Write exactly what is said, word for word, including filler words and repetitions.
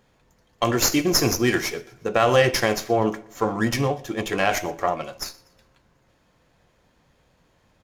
Under Stevenson's leadership, the ballet transformed from regional to international prominence.